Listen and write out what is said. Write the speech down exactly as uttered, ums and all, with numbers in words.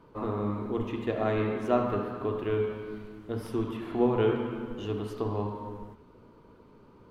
určite aj za tých, ktorí sú chvorí, že bez toho